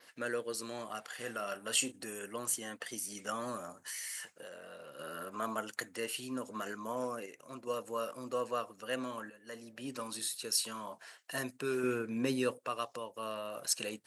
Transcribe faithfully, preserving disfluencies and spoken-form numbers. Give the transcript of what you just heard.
Malheureusement, après la, la chute de l'ancien président euh, euh, Muammar Kadhafi, normalement, et on doit avoir, on doit avoir vraiment le- la Libye dans une situation un peu meilleure par rapport à ce qu'elle a été